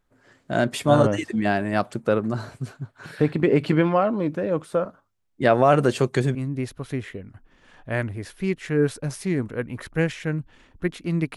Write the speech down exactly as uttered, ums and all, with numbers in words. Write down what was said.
Yani pişman da Evet. değilim yani yaptıklarımdan. Peki bir ekibin var mıydı yoksa? Ya var da çok kötü. In this position, and his features assumed an expression which indicated